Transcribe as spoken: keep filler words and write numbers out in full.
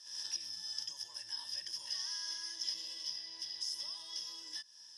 Dovolená ve dvou.